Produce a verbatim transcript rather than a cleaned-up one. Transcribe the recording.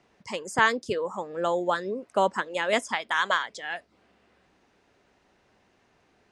屏山橋紅路搵個朋友一齊打麻雀